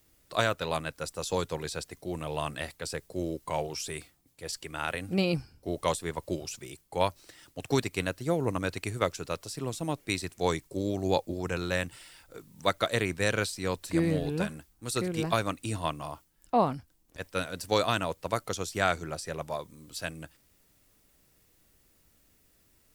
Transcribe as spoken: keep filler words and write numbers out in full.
ajatellaan, että sitä soitollisesti kuunnellaan ehkä se kuukausi keskimäärin, niin. kuukausi-viiva kuusi viikkoa. Mutta kuitenkin, että jouluna me jotenkin hyväksytään, että silloin samat biisit voi kuulua uudelleen, vaikka eri versiot kyllä, ja muuten. Mielestäni se on jotenkin aivan ihanaa. On. Että, että voi aina ottaa, vaikka se olisi jäähyllä siellä sen